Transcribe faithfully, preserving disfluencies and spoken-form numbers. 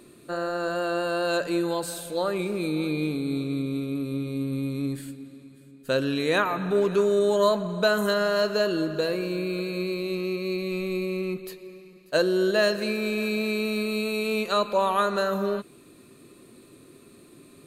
والصيف فليعبدوا رب هذا البيت الذي أطعمهم